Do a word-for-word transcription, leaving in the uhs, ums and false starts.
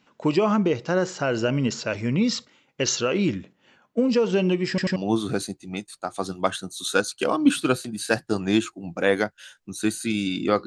کجا هم بهتر از سرزمین صهیونیسم، اسرائیل. Onja famoso recentemente, está fazendo bastante sucesso, que é uma mistura assim de sertanejo com brega. Não sei se eu,